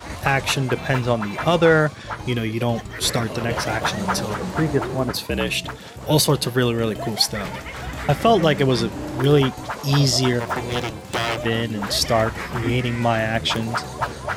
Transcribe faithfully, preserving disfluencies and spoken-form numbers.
action depends on the other. You know, you don't start the next action until the previous one is finished. All sorts of really, really cool stuff. I felt like it was a really easier for me to dive in and start creating my actions.